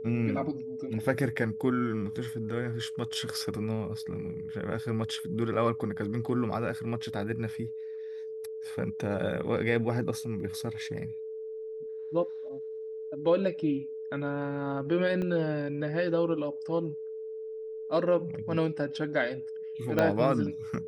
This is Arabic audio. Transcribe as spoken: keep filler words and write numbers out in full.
امم بيلعبوا ضد. انا فاكر كان كل الماتش في الدوري مفيش ماتش خسرناه اصلا، مش عارف اخر ماتش في الدور الاول كنا كاسبين كله ما عدا اخر ماتش تعادلنا فيه. فانت جايب واحد اصلا ما بيخسرش يعني. بالظبط اه. طب بقول لك ايه، انا بما ان نهائي دوري الابطال قرب وانا وانت هنشجع انتر، ايه شوفوا مع رايك بعض. ننزل